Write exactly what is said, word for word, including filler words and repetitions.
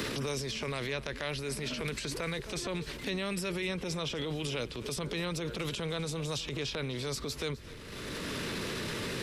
zniszczona wiata, każdy zniszczony przystanek to są pieniądze wyjęte z naszego budżetu. To są pieniądze, które wyciągane są z naszej kieszeni. W związku z tym